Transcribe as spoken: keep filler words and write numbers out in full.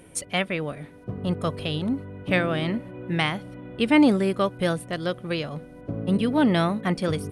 It's everywhere. In cocaine, heroin, meth, even illegal pills that look real. And you won't know until it's